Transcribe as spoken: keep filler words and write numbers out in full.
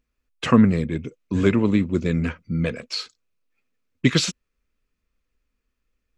terminated literally within minutes. Because